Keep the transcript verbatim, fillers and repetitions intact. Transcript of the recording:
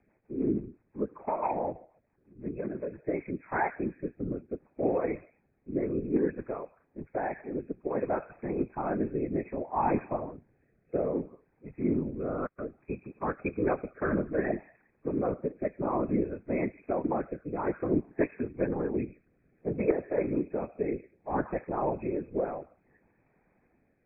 you recall, the vegetation tracking system was deployed many years ago. In fact, it was deployed about the same time as the initial iPhone. So if you uh, keep, are keeping up with current events, you'll note that technology has advanced so much that the iPhone six has been released. The D S A needs to update our technology as well.